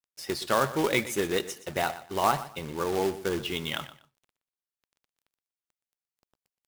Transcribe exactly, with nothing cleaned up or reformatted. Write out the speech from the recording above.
historical exhibits about life in rural Virginia.